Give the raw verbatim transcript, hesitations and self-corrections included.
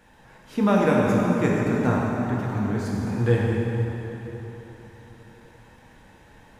희망이라는 것을 함께 느꼈다, 이렇게 강조했습니다. 네.